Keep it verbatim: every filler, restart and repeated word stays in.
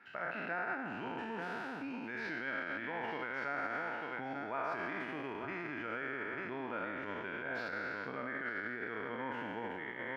Nesse evento, vamos conversar com o arcebispo do Rio de Janeiro, Dona João Teresa.